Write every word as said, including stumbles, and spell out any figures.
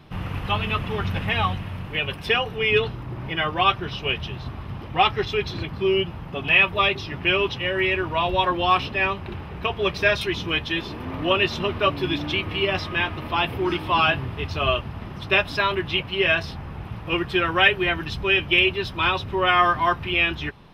Coming up towards the helm, we have a tilt wheel and our rocker switches. Rocker switches include the nav lights, your bilge, aerator, raw water washdown, a couple accessory switches. One is hooked up to this G P S map, the five forty-five. It's a step sounder G P S. Over to the right, we have a display of gauges, miles per hour, R P Ms, your